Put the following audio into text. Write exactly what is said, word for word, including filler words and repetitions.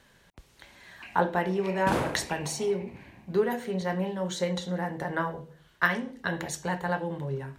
El període expansiu dura fins a mil nou-cents noranta-nou, any en què esclata la bombolla.